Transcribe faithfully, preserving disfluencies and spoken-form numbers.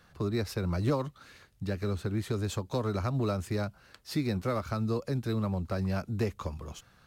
podría ser mayor, ya que los servicios de socorro y las ambulancias siguen trabajando entre una montaña de escombros.